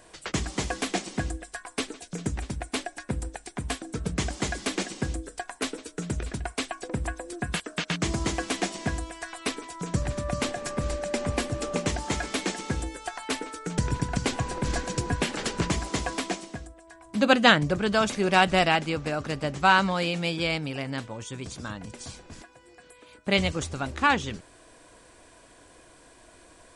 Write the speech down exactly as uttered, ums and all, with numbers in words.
Dobar dan, dobrodošli u Radar Radio Beograda dva, moje ime je Milena Božović-Manić. Pre nego što vam kažem